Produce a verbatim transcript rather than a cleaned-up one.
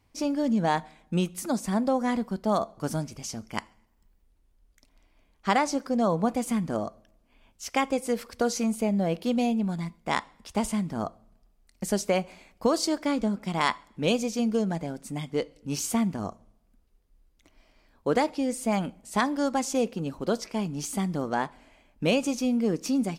新宮にはみっつの参道があることをご存知でしょうか。原宿の表参道、地下鉄副都心線の駅名にもなった北参道、そして甲州街道から明治神宮までをつなぐ西参道。小田急線三宮橋駅にほど近い西参道は、明治神宮鎮座